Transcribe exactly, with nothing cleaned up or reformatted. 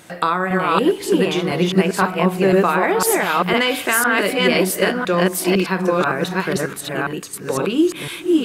R N A, so the genetic makeup of the virus, and they found that yes, that dogs did have the virus present in its body.